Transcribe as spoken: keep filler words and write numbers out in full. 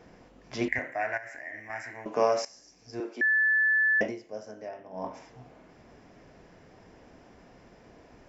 Jacob Ballas and Massimo Suzuki. This person that I know of.